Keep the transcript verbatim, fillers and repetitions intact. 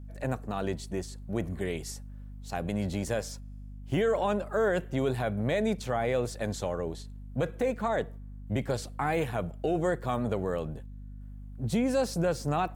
and acknowledge this with grace. Sabi ni Jesus, "Here on earth you will have many trials and sorrows, but take heart, because I have overcome the world." Jesus does not